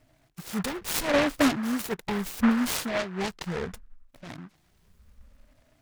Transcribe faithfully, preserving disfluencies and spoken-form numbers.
If you don't play the music as screen share record, then